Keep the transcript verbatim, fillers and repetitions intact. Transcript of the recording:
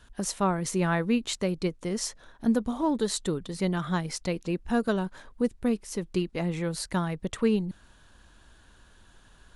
As far as the eye reached they did this, and the beholder stood as in a high stately pergola, with breaks of deep azure sky between.